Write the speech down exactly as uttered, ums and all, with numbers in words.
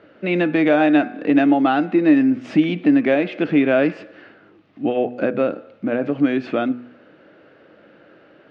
in einem Moment, in einer Zeit, in einer geistlichen Reise, wo eben wir einfach müssen